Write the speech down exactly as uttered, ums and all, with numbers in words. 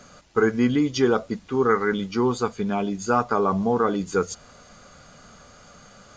Predilige la pittura religiosa finalizzata alla moralizzazione.